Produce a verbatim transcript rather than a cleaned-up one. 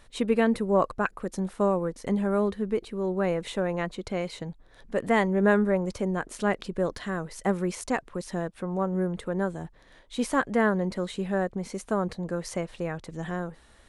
She began to walk backwards and forwards in her old habitual way of showing agitation, but then, remembering that in that slightly built house every step was heard from one room to another, she sat down until she heard Missus Thornton go safely out of the house.